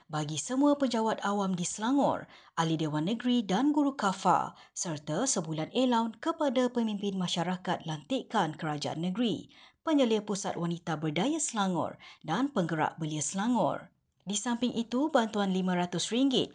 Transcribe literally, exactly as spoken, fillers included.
bagi semua penjawat awam di Selangor, ahli Dewan Negeri dan guru kafar serta sebulan elaun kepada pemimpin masyarakat lantikan kerajaan negeri, penyelia Pusat Wanita Berdaya Selangor dan penggerak belia Selangor. Di samping itu, bantuan lima ratus ringgit